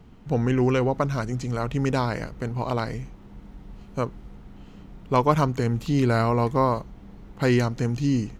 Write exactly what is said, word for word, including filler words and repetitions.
ผมไม่รู้เลยว่าปัญหาจริงๆแล้วที่ไม่ได้อะเป็นเพราะอะไรแบบเราก็ทำเต็มที่แล้วเราก็พยายามเต็มที่